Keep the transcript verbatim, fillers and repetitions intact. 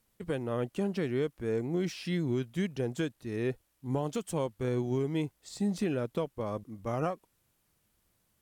Penang Kanjare Pe Ngushi Wudu Danjete Manjo Tope Wumi Sinjila Topa Barak